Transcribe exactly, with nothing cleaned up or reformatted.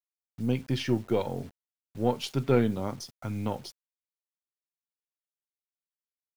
make this your goal. Watch the donut and not